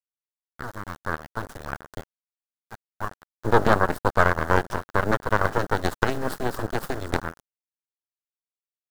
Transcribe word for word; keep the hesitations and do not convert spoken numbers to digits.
Dobbiamo rispettare le leggi, permettere alla gente di esprimersi e sentirsi liberi.